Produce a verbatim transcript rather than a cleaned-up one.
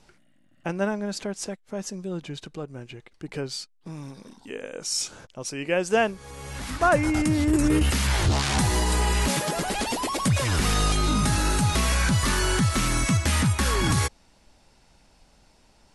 And then I'm going to start sacrificing villagers to blood magic, because, mm, yes. I'll see you guys then. Bye!